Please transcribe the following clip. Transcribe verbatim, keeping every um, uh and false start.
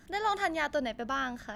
ได้ลองทานยาตัวไหนไปบ้างคะ